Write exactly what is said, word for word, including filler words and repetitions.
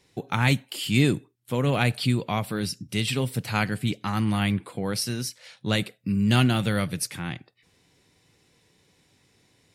I Q. Photo I Q offers digital photography online courses like none other of its kind.